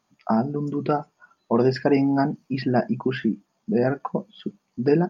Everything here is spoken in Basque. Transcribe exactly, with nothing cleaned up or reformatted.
Ahaldunduta, ordezkariengan isla ikusi beharko dela